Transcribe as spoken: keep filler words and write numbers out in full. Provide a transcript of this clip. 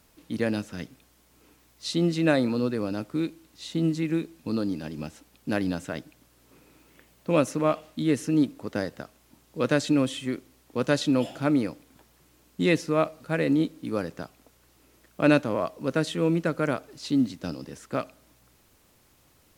入れなさい。信じないものではなく、信じるものになります、なりなさい。トマスはイエスに答えた。私の主、私の神よ。イエスは彼に言われた。あなたは私を見たから信じたのですか。